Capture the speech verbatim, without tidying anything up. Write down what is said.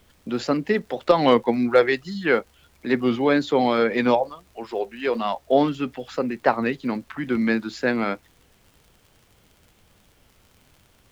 de santé. Pourtant, euh, comme vous l'avez dit, euh, les besoins sont euh, énormes. Aujourd'hui, on a onze pour cent des Tarnais qui n'ont plus de médecin euh,